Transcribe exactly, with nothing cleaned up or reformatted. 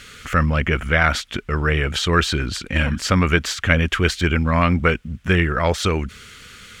from like a vast array of sources, and yeah. some of it's kind of twisted and wrong, but they are also